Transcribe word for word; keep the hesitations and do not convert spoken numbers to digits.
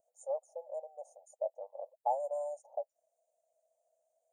absorption and emission spectrum of ionized hydrogen.